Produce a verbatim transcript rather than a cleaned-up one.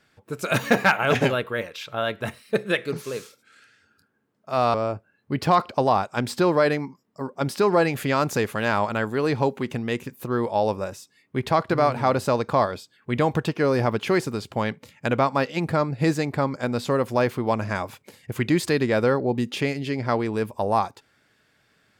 That's I hope you like ranch. I like that that good flavor. Uh, we talked a lot. I'm still writing. I'm still writing Fiancé for now, and I really hope we can make it through all of this. We talked about how to sell the cars. We don't particularly have a choice at this point, and about my income, his income, and the sort of life we want to have. If we do stay together, we'll be changing how we live a lot.